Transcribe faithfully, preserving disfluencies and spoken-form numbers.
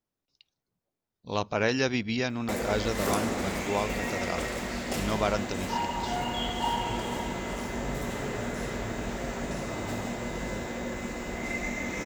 La parella vivia en una casa davant l'actual catedral i no varen tenir fills.